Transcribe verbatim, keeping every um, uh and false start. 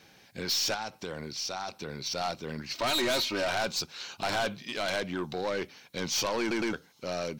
And it sat there, and it sat there, and it sat there. And finally, yesterday, I had I had I had your boy and Sully uh,